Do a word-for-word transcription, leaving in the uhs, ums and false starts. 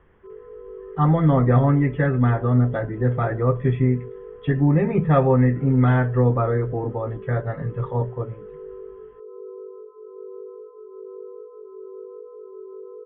اما ناگهان یکی از مردان قبیله فریاد کشید: چگونه میتوانید این مرد را برای قربانی کردن انتخاب کنید؟